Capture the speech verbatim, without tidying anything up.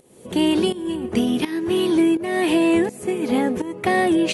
के लिए तेरा मिलना है उस रब का